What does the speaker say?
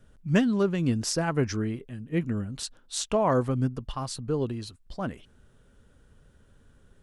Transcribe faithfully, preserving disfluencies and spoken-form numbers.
Men living in savagery and ignorance starve amid the possibilities of plenty.